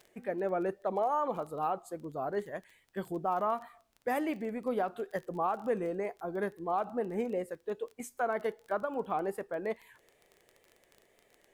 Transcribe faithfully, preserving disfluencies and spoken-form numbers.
करने वाले तमाम हजरात से गुजारिश है कि खुदारा पहली बीवी को या तो एतमाद में ले लें, अगर एतमाद में नहीं ले सकते तो इस तरह के कदम उठाने से पहले